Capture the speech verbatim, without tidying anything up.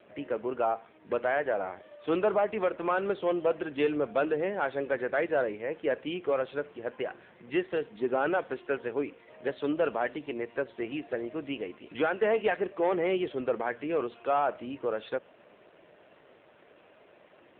का गुर्गा बताया जा रहा है। सुंदर भाटी वर्तमान में सोनभद्र जेल में बंद हैं। आशंका जताई जा रही है कि अतीक और अशरफ की हत्या जिस जिगाना पिस्टल से हुई वह सुंदर भाटी के नेतृत्व से ही सनी को दी गई थी। जानते हैं कि आखिर कौन है ये सुंदर भाटी और उसका अतीक और अशरफ।